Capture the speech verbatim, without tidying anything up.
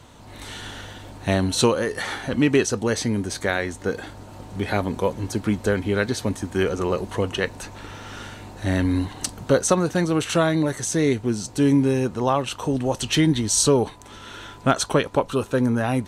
Um, so it, it, maybe it's a blessing in disguise that we haven't got them to breed down here. I just wanted to do it as a little project. Um, but some of the things I was trying, like I say, was doing the, the large cold water changes. So that's quite a popular thing in the